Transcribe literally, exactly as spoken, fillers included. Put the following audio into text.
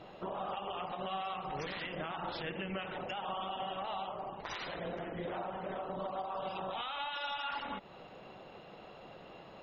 الله وناشد مختار